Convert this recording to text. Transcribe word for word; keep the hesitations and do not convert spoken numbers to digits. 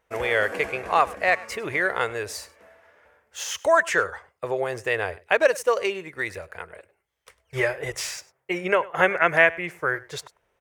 We are kicking off Act Two here on this scorcher of a Wednesday night. I bet it's still eighty degrees out, Conrad. Yeah, it's, you know, I'm I'm happy for just